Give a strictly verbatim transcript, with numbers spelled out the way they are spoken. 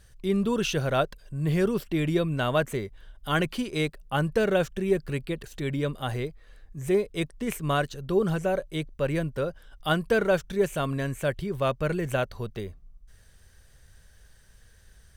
इंदूर शहरात नेहरू स्टेडियम नावाचे आणखी एक आंतरराष्ट्रीय क्रिकेट स्टेडियम आहे, जे एकतीस मार्च दोन हजार एक पर्यंत आंतरराष्ट्रीय सामन्यांसाठी वापरले जात होते.